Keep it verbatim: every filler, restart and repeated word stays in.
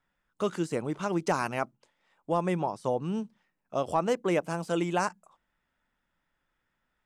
ก็คือเสียงวิพากษ์วิจารณ์นะครับว่าไม่เหมาะสมเอ่อความได้เปรียบทางสรีระ